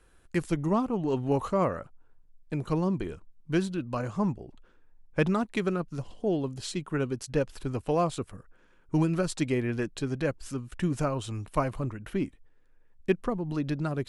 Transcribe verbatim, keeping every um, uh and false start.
If the grotto of Guachara in Colombia, visited by Humboldt, had not given up the whole of the secret of its depth to the philosopher, who investigated it to the depth of two thousand five hundred feet, it probably did not